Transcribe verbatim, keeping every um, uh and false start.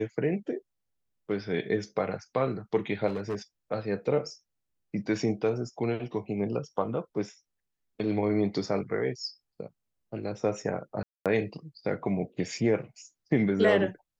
de frente, pues eh, es para espalda, porque jalas es hacia atrás. Si te sientas es con el cojín en la espalda, pues el movimiento es al revés. O sea, jalas hacia, hacia adentro, o sea, como que cierras en vez de Claro. abrir.